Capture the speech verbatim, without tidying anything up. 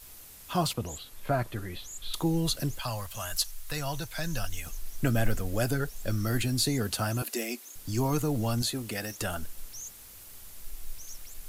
Hospitals, factories, schools, and power plants, they all depend on you. No matter the weather, emergency, or time of day, you're the ones who get it done.